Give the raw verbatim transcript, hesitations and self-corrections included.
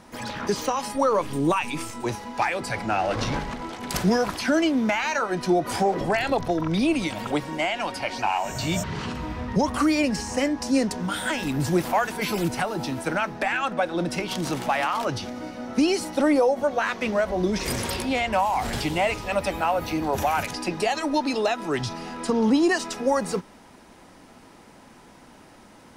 The software of life with biotechnology. We're turning matter into a programmable medium with nanotechnology. We're creating sentient minds with artificial intelligence that are not bound by the limitations of biology. These three overlapping revolutions, G N R, genetics, nanotechnology, and robotics, together will be leveraged to lead us towards a